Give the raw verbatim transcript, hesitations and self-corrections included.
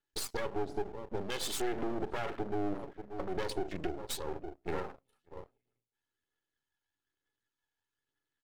that was the, the necessary move, the practical move. I mean, that's what you do. So, you know.